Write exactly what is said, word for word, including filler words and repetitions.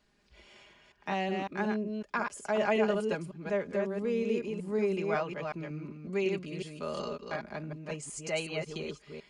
Um, and apps, I, I love them. They're they're really really well written, really beautiful, and, and they stay with you.